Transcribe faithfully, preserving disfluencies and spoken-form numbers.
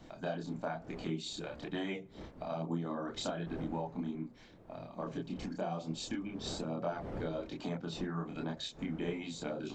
That is in fact the case uh, today. Uh, we are excited to be welcoming uh, our fifty-two thousand students uh, back uh, to campus here over the next few days. Uh, there's